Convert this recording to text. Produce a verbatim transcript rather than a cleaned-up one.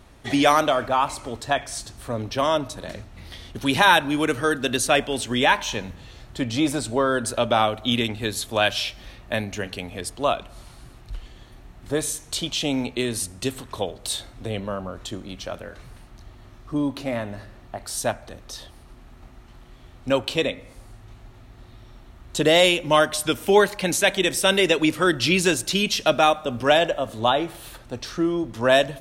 beyond our gospel text from John today. If we had, we would have heard the disciples' reaction to Jesus' words about eating his flesh and drinking his blood. "This teaching is difficult," they murmur to each other. "Who can accept it?" No kidding. Today marks the fourth consecutive Sunday that we've heard Jesus teach about the bread of life, the true bread